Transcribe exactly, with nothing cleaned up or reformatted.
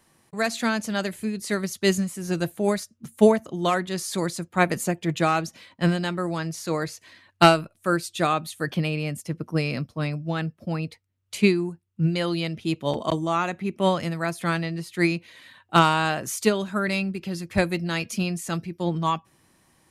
Restaurants and other food service businesses are the fourth, fourth largest source of private sector jobs and the number one source of first jobs for Canadians, typically employing one point two million people. A lot of people in the restaurant industry uh, still hurting because of COVID nineteen. Some people not